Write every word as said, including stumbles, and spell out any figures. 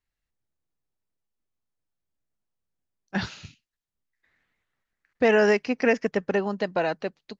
Pero ¿de qué crees que te pregunten para te- tú